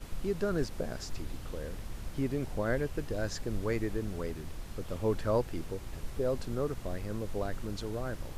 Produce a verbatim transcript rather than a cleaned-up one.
He had done his best, he declared. He had inquired at the desk and waited and waited, but the hotel people had failed to notify him of Lackman's arrival.